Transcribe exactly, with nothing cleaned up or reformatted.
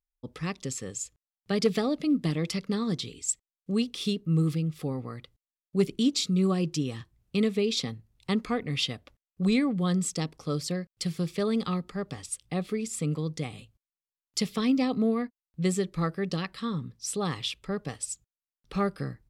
practices. By developing better technologies, we keep moving forward. With each new idea, innovation, and partnership, we're one step closer to fulfilling our purpose every single day. To find out more, visit parker dot com slash purpose. Parker,